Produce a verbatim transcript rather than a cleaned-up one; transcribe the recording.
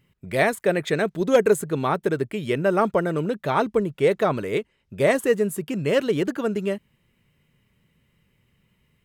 Case கனெக்ஷன புது அட்ரஸுக்கு மாத்துறதுக்கு என்னலாம் பண்ணனும்னு கால் பண்ணி கேக்காமலே கேஸ் ஏஜென்சிக்கு நேர்ல எதுக்கு வந்தீங்க?